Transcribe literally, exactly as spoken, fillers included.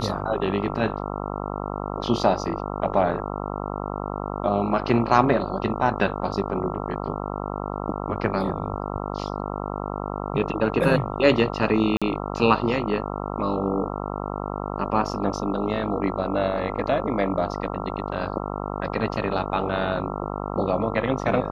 Ya, jadi kita susah sih, apa uh, makin rame lah, makin padat pasti penduduk itu, makin rame. Ya tinggal kita ya aja cari celahnya aja, mau apa senang-senangnya mau di mana ya kita ini main basket aja kita, akhirnya cari lapangan, mau nggak mau, karena kan sekarang